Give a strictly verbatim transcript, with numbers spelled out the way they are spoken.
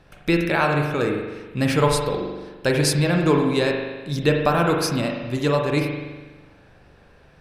Pětkrát rychleji, než rostou. Takže směrem dolů je, jde paradoxně vydělat rychle.